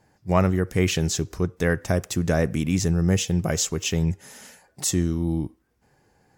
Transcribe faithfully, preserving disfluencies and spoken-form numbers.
one of your patients who put their type two diabetes in remission by switching to